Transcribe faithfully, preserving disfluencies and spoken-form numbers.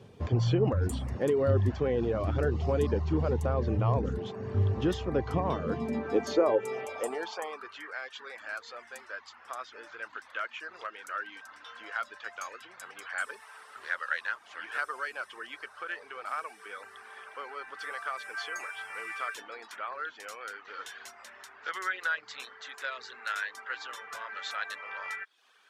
consumers anywhere between, you know, one hundred twenty to two hundred thousand dollars just for the car itself. And you're saying that you actually have something that's possible? Is it in production? I mean, are you? Do you have the technology? I mean, you have it. We have it right now. Sorry. You have it right now to where you could put it into an automobile. But what's it going to cost consumers? I mean, are we talking millions of dollars? You know. Uh, February nineteenth, two thousand nine, President Obama signed into law.